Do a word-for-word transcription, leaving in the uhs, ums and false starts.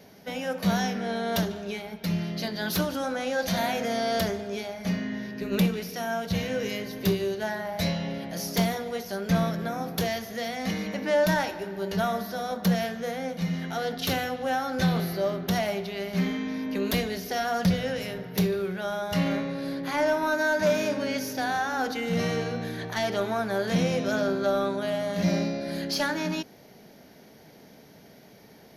没有快门耶，想张书桌没有台灯耶。Kill me without you, it feel like I stand without no no feeling. It feel like you would know so badly. Our chat will know so pagey. Kill me without you if you run. I don't wanna live without you. I don't wanna live alone. 想念你。